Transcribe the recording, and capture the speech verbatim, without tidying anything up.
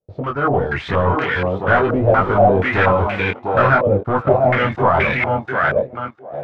some of their wares. So uh, that would be happening at, uh, that'll happen at four fifteen on Friday.